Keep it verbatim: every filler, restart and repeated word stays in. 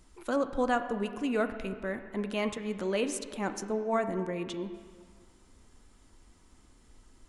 Philip pulled out the Weekly York paper and began to read the latest accounts of the war then raging.